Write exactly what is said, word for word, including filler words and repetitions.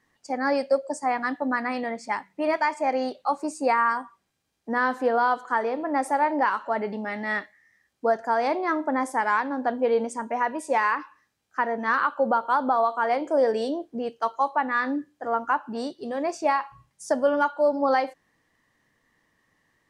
channel YouTube kesayangan pemanah Indonesia, Pineta Cherry Official. Nah, V-Love, kalian penasaran nggak aku ada di mana? Buat kalian yang penasaran, nonton video ini sampai habis ya. Karena aku bakal bawa kalian keliling di toko panahan terlengkap di Indonesia. Sebelum aku mulai